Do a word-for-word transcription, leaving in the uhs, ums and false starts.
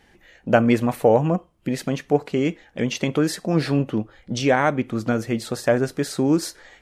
da mesma forma, principalmente porque a gente tem todo esse conjunto de hábitos nas redes sociais das pessoas